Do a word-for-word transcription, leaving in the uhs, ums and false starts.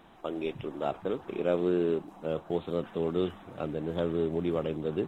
பங்கேற்றிருந்தார்கள். இரவு போசனத்தோடு அந்த நிகழ்வு முடிவடைந்தது.